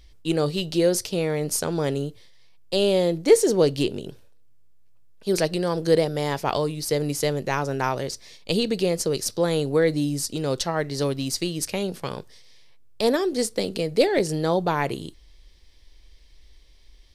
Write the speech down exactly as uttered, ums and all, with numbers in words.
You know, he gives Karen some money. And this is what get me. He was like, you know, I'm good at math. I owe you seventy-seven thousand dollars. And he began to explain where these, you know, charges or these fees came from. And I'm just thinking, there is nobody